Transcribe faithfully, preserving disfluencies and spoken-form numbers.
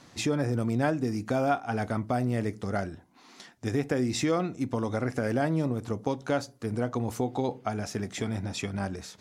ediciones de Nominal dedicada a la campaña electoral. Desde esta edición y por lo que resta del año, nuestro podcast tendrá como foco a las elecciones nacionales.